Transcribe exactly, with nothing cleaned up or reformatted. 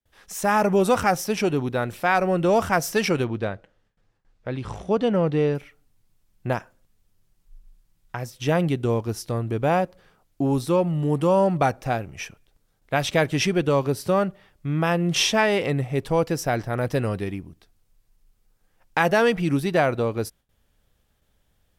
سربازا خسته شده بودن، فرمانده‌ها خسته شده بودن، ولی خود نادر نه. از جنگ داغستان به بعد اوضاع مدام بدتر می شد. لشکرکشی به داغستان منشأ انحطاط سلطنت نادری بود. عدم پیروزی در داغستان